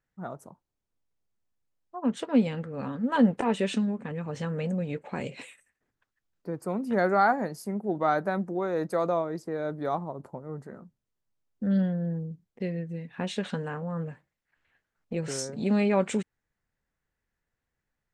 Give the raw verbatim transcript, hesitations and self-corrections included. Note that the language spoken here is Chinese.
还要早。哦，这么严格啊？那你大学生活感觉好像没那么愉快耶。对，总体来说还很辛苦吧，但不会交到一些比较好的朋友这样。嗯，对对对，还是很难忘的。有时对，因为要住。